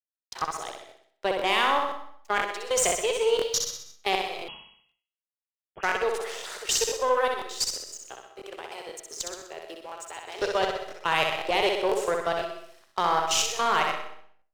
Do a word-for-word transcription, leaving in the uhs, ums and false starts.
Tom's like, but now, trying to do this at his age, and trying to go for, for Super Bowl ring, I'm just uh, thinking in my head it's absurd that he wants that many, but I get it, go for it, buddy. Um, shoot high.